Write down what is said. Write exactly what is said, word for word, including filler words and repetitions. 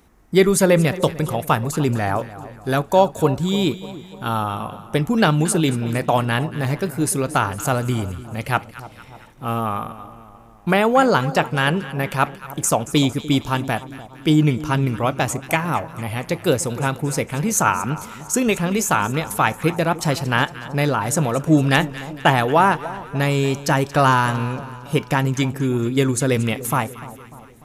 เยรูซาเล็มเนี่ยตกเป็นของฝ่ายมุสลิมแล้วแล้วก็คนที่เป็นผู้นำมุสลิมในตอนนั้นนะฮะก็คือสุลต่านซาลาดีนนะครับแม้ว่าหลังจากนั้นนะครับอีกสองปีคือปีปีหนึ่งพันหนึ่งร้อยแปดสิบเก้านะฮะจะเกิดสงครามครูเสดครั้งที่สามซึ่งในครั้งที่สามเนี่ยฝ่ายคริสต์ได้รับชัยชนะในหลายสมรภูมินะแต่ว่าในใจกลางเหตุการณ์จริงๆคือเยรูซาเล็มเนี่ยฝ่าย